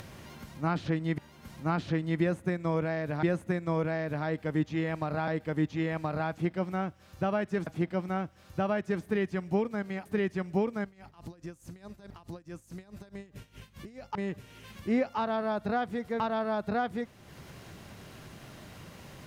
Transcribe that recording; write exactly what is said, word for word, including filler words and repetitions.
Нашей, нев... Нашей невесты Нурайр, невесты Нурайр Хайковичиема Райковичиема Рафиковна. Давайте, Рафиковна, давайте встретим бурными, встретим бурными аплодисментами, аплодисментами. И, и Арарат Рафик, Арарат Рафик.